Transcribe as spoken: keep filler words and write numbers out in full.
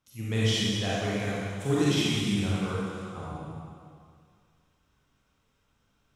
You mentioned that right now for the G P U number, um,